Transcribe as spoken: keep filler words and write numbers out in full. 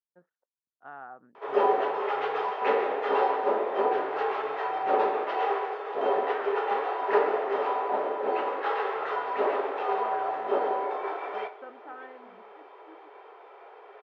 um, like sometimes